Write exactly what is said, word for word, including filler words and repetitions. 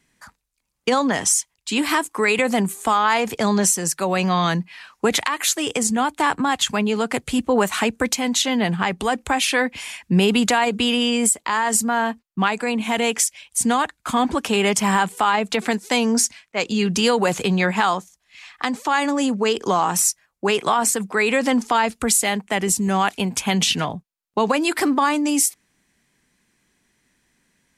Illness. Do you have greater than five illnesses going on, which actually is not that much when you look at people with hypertension and high blood pressure, maybe diabetes, asthma, migraine headaches. It's not complicated to have five different things that you deal with in your health. And finally, weight loss. Weight loss of greater than five percent that is not intentional. Well, when you combine these